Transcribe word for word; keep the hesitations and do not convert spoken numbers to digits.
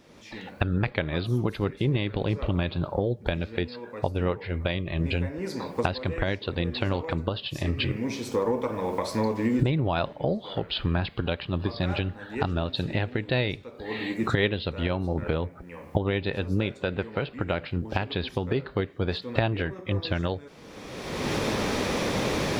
A mechanism which would enable implementing all benefits of the rotary vane engine as compared to the internal combustion engine. Meanwhile, all hopes for mass production of this engine are melting every day. Creators of Yomobile already admit that the first production batches will be equipped with a standard internal